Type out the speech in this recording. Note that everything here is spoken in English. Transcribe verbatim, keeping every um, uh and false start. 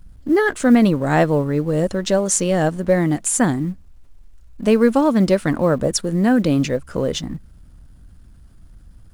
not from any rivalry with or jealousy of the baronet's son. They revolve in different orbits with no danger of collision.